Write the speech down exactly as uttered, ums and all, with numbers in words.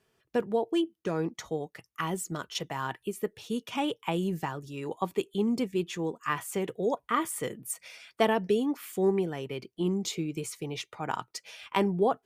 But what we don't talk as much about is the P K A value of the individual acid or acids that are being formulated into this finished product and what